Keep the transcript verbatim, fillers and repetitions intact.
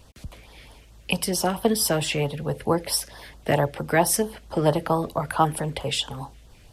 It is often associated with works that are progressive, political, or confrontational.